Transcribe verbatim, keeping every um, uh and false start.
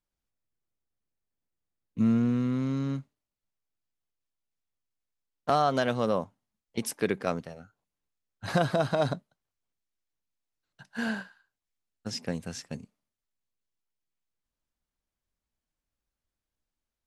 うーん。ああ、なるほど。いつ来るかみたいな。確かに確かに。